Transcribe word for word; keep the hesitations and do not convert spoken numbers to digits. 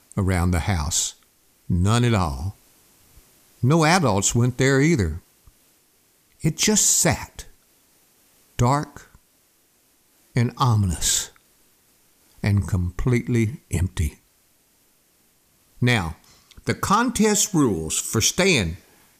around the house. None at all. No adults went there either. It just sat, dark and ominous and completely empty. Now, the contest rules for staying